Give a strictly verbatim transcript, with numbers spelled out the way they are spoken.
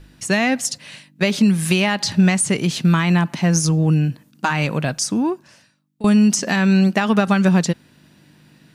selbst, welchen Wert messe ich meiner Person bei oder zu. Und ähm, darüber wollen wir heute